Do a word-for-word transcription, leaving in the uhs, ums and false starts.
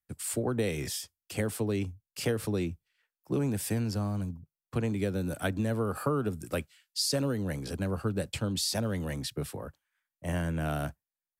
Took four days, carefully, carefully gluing the fins on and putting together. The, I'd never heard of, the, like, centering rings. I'd never heard that term centering rings before. And uh,